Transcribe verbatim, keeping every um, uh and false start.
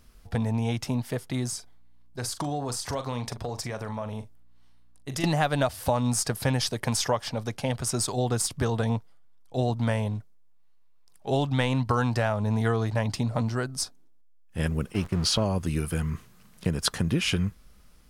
opened in the eighteen fifties. The school was struggling to pull together money. It didn't have enough funds to finish the construction of the campus's oldest building, Old Main. Old Main burned down in the early nineteen hundreds. And when Aiken saw the U of M in its condition,